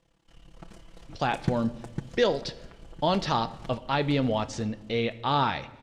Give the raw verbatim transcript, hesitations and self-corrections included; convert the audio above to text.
platform built on top of I B M Watson A I.